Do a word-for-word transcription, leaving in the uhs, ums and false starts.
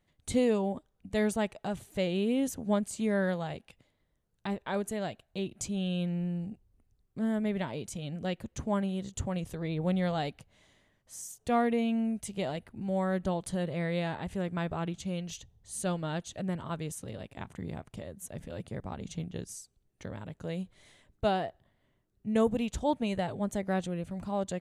Two, there's like a phase once you're like, I, I would say like eighteen, uh, maybe not eighteen, like twenty to twenty-three, when you're like starting to get like more adulthood area. I feel like my body changed so much. And then obviously like after you have kids, I feel like your body changes dramatically. But nobody told me that once I graduated from college, like